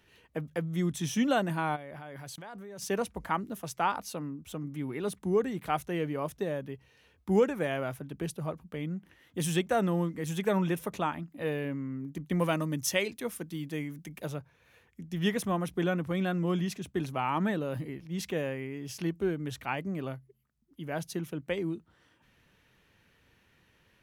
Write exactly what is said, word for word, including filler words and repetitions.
at, at vi jo tilsyneladende har, har, har svært ved at sætte os på kampene fra start, som, som vi jo ellers burde i kraft af, at vi ofte er det, burde være i hvert fald det bedste hold på banen. Jeg synes ikke, der er nogen, jeg synes ikke, der er nogen let forklaring. Øhm, det, det må være noget mentalt jo, fordi det, det, altså, det virker som om, at spillerne på en eller anden måde lige skal spilles varme, eller lige skal øh, slippe med skrækken, eller i værste tilfælde bagud.